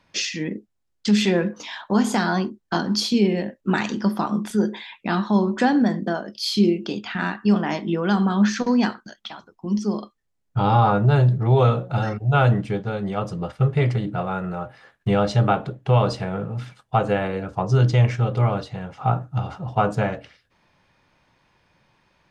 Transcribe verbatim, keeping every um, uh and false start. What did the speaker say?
是，就是我想呃去买一个房子，然后专门的去给它用来流浪猫收养的这样的工作。啊，那如果嗯，那你觉得你要怎么分配这一百万呢？你要先把多多少钱花在房子的建设，多少钱花啊、花在